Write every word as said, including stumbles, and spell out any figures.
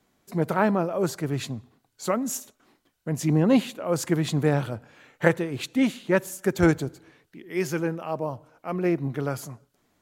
ist mir dreimal ausgewichen. Sonst, wenn sie mir nicht ausgewichen wäre, hätte ich dich jetzt getötet, die Eselin aber am Leben gelassen.